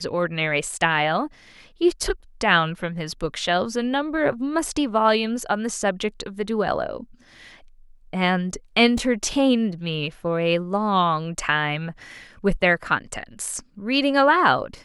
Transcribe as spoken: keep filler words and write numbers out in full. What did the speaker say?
ordinary style, he took down from his bookshelves a number of musty volumes on the subject of the duello, and entertained me for a long time with their contents, reading aloud